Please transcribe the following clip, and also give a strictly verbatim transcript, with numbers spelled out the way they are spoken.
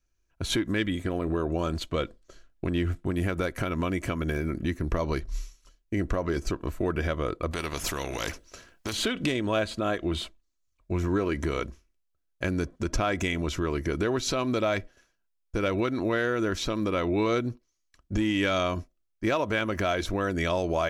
a suit maybe you can only wear once, but when you when you have that kind of money coming in, you can probably you can probably afford to have a, a bit of a throwaway. The suit game last night was was really good, and the, the tie game was really good. There were some that I that I wouldn't wear. There's some that I would. The uh, the Alabama guys wearing the all white